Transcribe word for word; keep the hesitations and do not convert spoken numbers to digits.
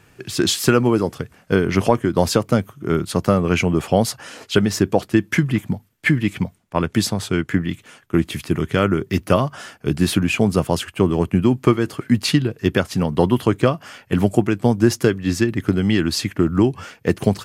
C'est, c'est la mauvaise entrée. Euh, je crois que dans certains, euh, certaines régions de France, jamais c'est porté publiquement, publiquement, par la puissance publique, collectivités locales, État, euh, des solutions, des infrastructures de retenue d'eau peuvent être utiles et pertinentes. Dans d'autres cas, elles vont complètement déstabiliser l'économie et le cycle de l'eau, être contre